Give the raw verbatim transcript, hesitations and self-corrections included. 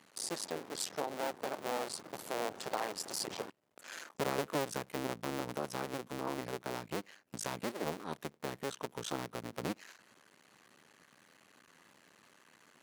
system is stronger than it was before today's decision. ओह्रालेको ऊर्जा केन्द्र बन्द हुँदा जागिर गुमाउनेहरूका लागि जागिर एवं आर्थिक प्याकेजको घोषणा गर्ने पनि